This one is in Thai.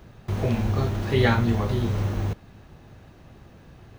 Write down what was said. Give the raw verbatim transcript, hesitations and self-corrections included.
ผมก็พยายามอยู่อะพี่